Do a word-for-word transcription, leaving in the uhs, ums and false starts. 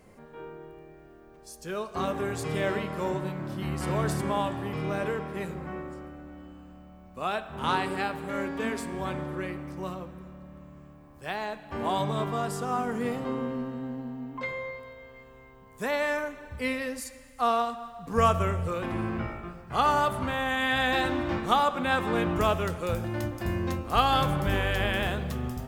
Still others carry golden keys or small Greek letter pins. But I have heard there's one great club that all of us are in. There is a brotherhood of man, a benevolent brotherhood of man.